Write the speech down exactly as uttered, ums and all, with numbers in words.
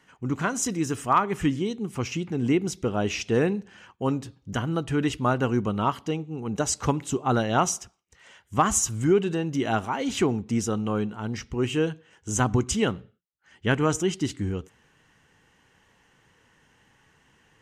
Und du kannst dir diese Frage für jeden verschiedenen Lebensbereich stellen und dann natürlich mal darüber nachdenken. Und das kommt zuallererst: Was würde denn die Erreichung dieser neuen Ansprüche sabotieren? Ja, du hast richtig gehört.